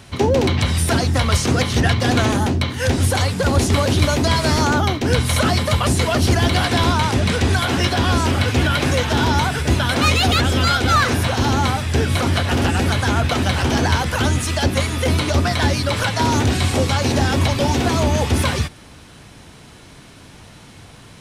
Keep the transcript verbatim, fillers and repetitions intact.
埼玉市はひらがな、埼玉市はひらがな、埼玉市はひらがな。なんでだなんでだなんでひらがななんですか。バカだからかな、バカだから漢字が全然読めないのかな。こないだこの歌を